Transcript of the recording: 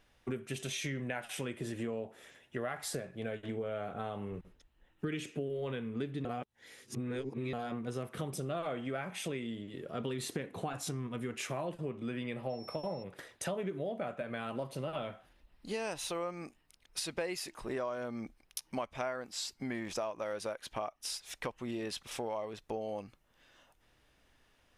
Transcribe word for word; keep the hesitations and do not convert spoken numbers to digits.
would have just assumed naturally because of your your accent. You know, you were um, British born and lived in. Um, as I've come to know, you actually, I believe, spent quite some of your childhood living in Hong Kong. Tell me a bit more about that, man. I'd love to know. Yeah, so um, so basically, I um, my parents moved out there as expats a couple of years before I was born.